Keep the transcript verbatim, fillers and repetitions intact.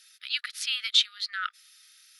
but you could see that she was not